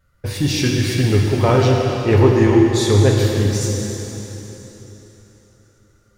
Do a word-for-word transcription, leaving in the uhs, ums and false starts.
Affiche du film Courage et Rodéo sur Netflix.